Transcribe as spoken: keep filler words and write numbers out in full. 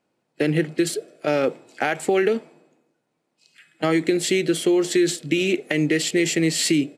then hit this uh, add folder. Now you can see the source is D and destination is C.